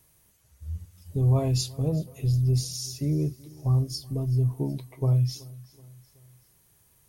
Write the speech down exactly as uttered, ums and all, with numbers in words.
The wise man is deceived once but the fool twice.